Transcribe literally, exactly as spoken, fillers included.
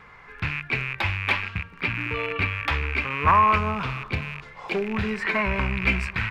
Laura, hold his hands